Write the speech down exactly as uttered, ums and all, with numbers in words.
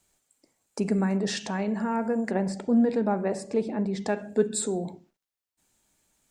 Die Gemeinde Steinhagen grenzt unmittelbar westlich an die Stadt Bützow.